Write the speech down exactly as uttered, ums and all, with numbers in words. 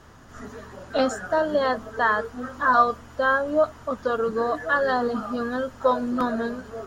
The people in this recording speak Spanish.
Esta lealtad a Octavio otorgó a la legión el cognomen